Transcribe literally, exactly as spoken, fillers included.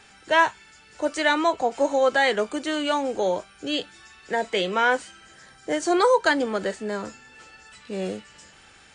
が、こちらも国宝だいろくじゅうよんごうになっています。で、その他にもですね、えー、